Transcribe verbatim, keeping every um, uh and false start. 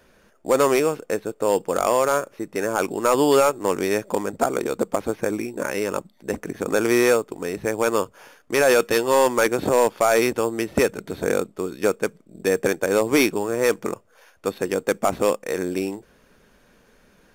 Bueno amigos, eso es todo por ahora. Si tienes alguna duda, no olvides comentarlo. Yo te paso ese link ahí en la descripción del video. Tú me dices, bueno, mira, yo tengo Microsoft Office dos mil siete, entonces yo, tú, yo te de treinta y dos bits, un ejemplo. Entonces yo te paso el link